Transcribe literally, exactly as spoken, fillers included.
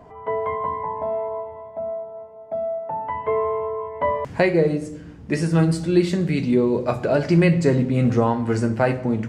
Hi guys, this is my installation video of the Ultimate Jelly Bean ROM version five point one.